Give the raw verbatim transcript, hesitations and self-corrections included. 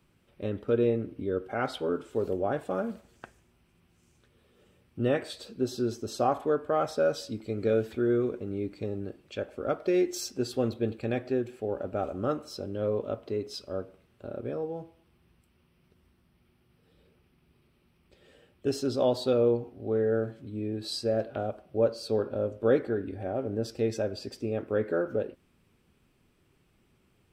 and put in your password for the Wi-Fi. Next, this is the software process. You can go through and you can check for updates. This one's been connected for about a month, so no updates are uh, available. This is also where you set up what sort of breaker you have. In this case, I have a sixty amp breaker, but